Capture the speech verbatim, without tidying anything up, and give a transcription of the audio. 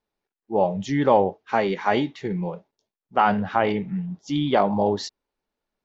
皇珠路係喺屯門，但係唔知有冇